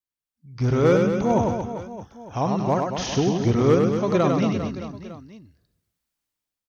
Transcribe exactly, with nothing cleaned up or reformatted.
grøn på. Han vart så grøn på grannen.